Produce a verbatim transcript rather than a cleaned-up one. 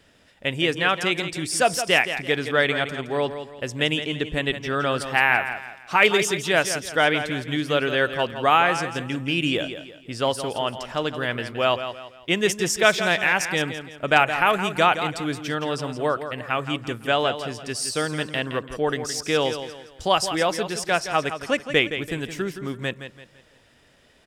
And he has now taken to Substack to get his writing out to the world, as many independent journos have. Highly suggest subscribing to his newsletter there called Rise of the New Media. He's also on Telegram as well. In this discussion, I asked him about how he got into his journalism work and how he developed his discernment and reporting skills. Plus, we also discuss how the clickbait within the truth movement